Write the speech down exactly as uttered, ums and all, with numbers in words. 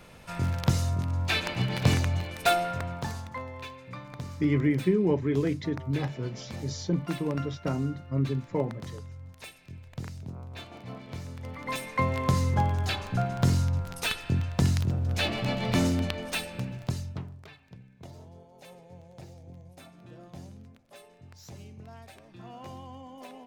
The review of related methods is simple to understand and informative.